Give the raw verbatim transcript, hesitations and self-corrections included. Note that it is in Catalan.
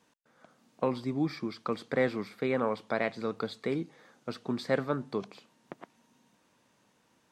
Els dibuixos que els presos feien a les parets del castell es conserven tots.